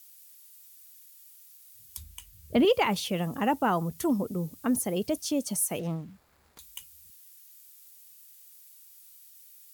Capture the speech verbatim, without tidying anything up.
ɗari da ashirin a raba wa mutum huɗu, amsar ita ce casa'in.